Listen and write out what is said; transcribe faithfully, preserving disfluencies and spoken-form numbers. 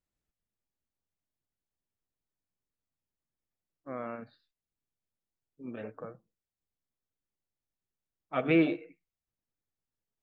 हाँ, बिल्कुल। अभी